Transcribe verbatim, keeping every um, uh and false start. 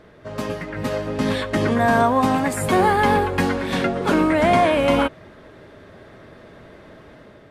And I wanna stop.